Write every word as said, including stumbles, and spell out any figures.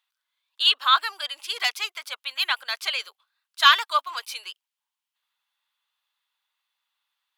ఈ భాగం గురించి రచయిత చెప్పింది నాకు నచ్చలేదు. చాలా కోపం వచ్చింది.